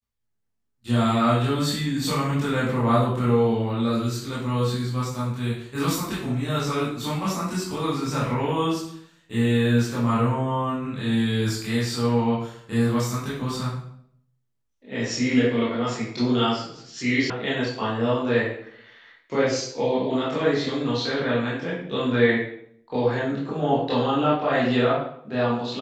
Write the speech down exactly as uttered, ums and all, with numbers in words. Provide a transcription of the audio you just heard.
Ya, yo sí solamente la he probado, pero las veces que la he probado sí es bastante, es bastante comida, ¿sabes? Son bastantes cosas, es arroz, es camarón, es queso, es bastante cosa. Eh, sí, le colocan aceitunas. Sí, en España donde, pues, o una tradición, no sé realmente, donde cogen como toman la paellera de ambos